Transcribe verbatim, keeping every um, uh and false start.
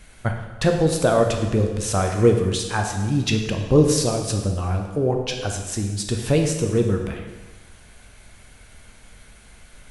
Temples that are to be built beside rivers, as in Egypt on both sides of the Nile, ought, as it seems, to face the river bank.